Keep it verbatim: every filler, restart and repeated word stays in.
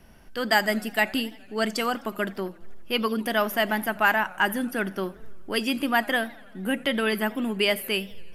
तो दादांची काठी वरच्यावर पकडतो. हे बघून तर रावसाहेबांचा पारा अजून चढतो. वैजयंती मात्र घट्ट डोळे झाकून उभी असते.